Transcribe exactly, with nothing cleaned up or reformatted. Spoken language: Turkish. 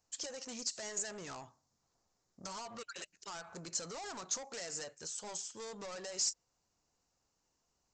Türkiye'dekine hiç benzemiyor. Daha böyle farklı bir tadı var ama çok lezzetli. Soslu böyle işte